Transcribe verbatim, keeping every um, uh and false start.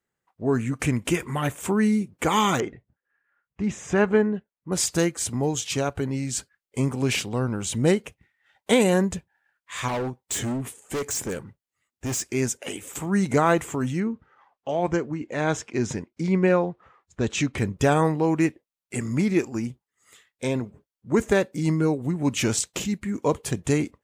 where you can get my free guide. These seven mistakes most Japanese English learners make and how to fix them. This is a free guide for you. All that we ask is an email so that you can download it immediately. And with that email, we will just keep you up to date